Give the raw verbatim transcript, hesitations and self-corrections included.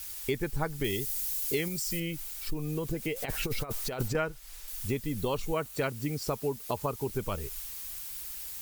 এতে থাকবে এমসি শূন্য থেকে একশো সাত চার্জার, যেটি দশ ওয়াট চার্জিং সাপোর্ট অফার করতে পারে।